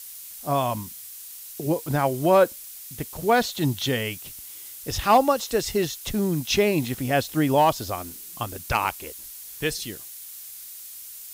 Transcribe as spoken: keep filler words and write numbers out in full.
Um, wh- now what the question, Jake, is how much does his tune change if he has three losses on, on the docket? This year.